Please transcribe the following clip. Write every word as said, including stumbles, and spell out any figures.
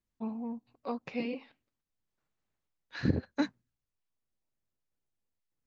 Oh, ok.